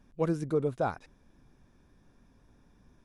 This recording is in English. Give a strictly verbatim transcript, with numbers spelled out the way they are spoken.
What is the good of that?